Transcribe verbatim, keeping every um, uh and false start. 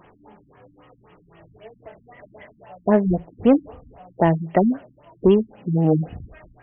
А зачем тогда ты мне?